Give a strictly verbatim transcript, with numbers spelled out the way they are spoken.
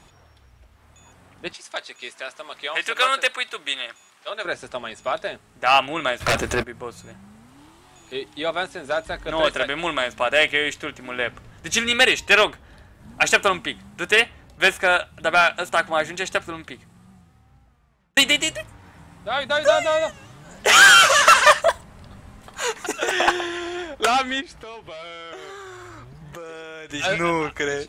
De ce se face chestia asta, mă? Că eu am Pentru că nu te pui tu bine. De unde vrei să stau, mai în spate? Da, mult mai în spate trebuie, bossule. Eu aveam senzația că... Nu, trebuie, trebuie să... mult mai în spate, aia că eu ești ultimul lap. Deci îl nimerești, te rog. Așteaptă-l un pic. Du-te, vezi că de-abia ăsta acum ajunge, așteaptă-l un pic. Dai, dai, dai, dai! Dai, dai, dai, dai, dai! La mișto, bă! Bă, deci nu cred.